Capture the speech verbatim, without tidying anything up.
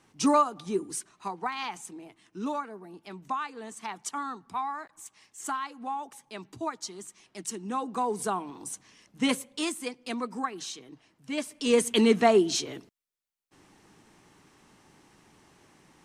Drug use, harassment, loitering, and violence have turned parks, sidewalks, and porches into no-go zones. This isn't immigration. This is an invasion.